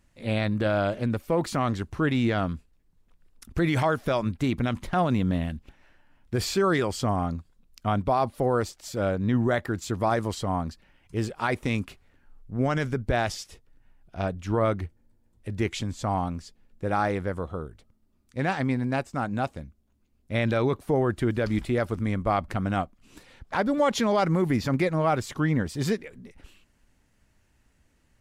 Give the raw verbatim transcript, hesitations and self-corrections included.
And uh, and the folk songs are pretty um, pretty heartfelt and deep. And I'm telling you, man, the Serial song on Bob Forrest's uh, new record, Survival Songs, is, I think, one of the best uh, drug addiction songs that I have ever heard. And I, I mean, and that's not nothing. And uh, look forward to a W T F with me and Bob coming up. I've been watching a lot of movies. I'm getting a lot of screeners. Is it...